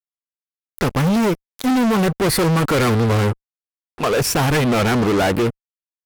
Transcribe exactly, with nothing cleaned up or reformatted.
तपाईले किन मलाई पसलमा कराउनु भयो? मलाई साह्रै नराम्रो लाग्यो।